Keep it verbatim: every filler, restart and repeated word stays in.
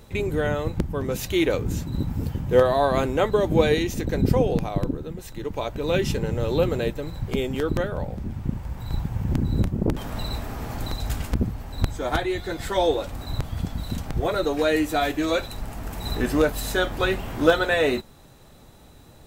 breeding ground for mosquitoes. There are a number of ways to control, however, the mosquito population and eliminate them in your barrel. So how do you control it? One of the ways I do it is with simply lemonade.